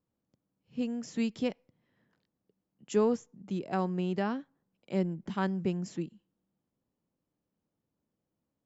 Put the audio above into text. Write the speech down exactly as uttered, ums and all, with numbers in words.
Heng Swee Keat Jose D'Almeida and Tan Beng Swee